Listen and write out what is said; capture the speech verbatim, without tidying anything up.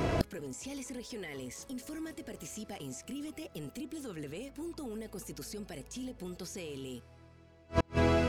Provinciales y regionales. Infórmate, participa e inscríbete en doble u doble u doble u punto una constitución para chile punto c l.